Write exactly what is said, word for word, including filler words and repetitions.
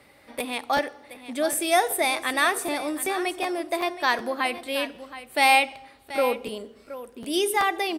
हैं। और जो सीरियल्स हैं, अनाज हैं, उनसे हमें क्या मिलता है? Carbohydrate, fat, protein. These are the